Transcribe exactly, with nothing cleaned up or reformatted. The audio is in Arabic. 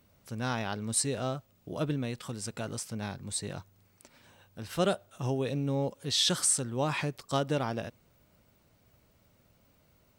الاصطناعي على الموسيقى وقبل ما يدخل الذكاء الاصطناعي على الموسيقى. الفرق هو انه الشخص الواحد قادر على